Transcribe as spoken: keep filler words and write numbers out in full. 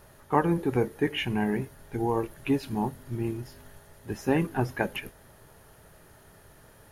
According to the dictionary, the word "gizmo" means "the same as gadget".